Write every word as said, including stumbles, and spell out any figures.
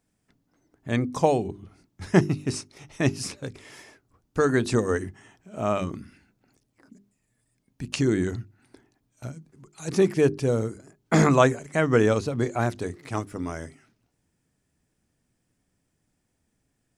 and cold. it's, it's like purgatory, um, peculiar. Uh, I think that, uh, like everybody else, I mean, I have to account for my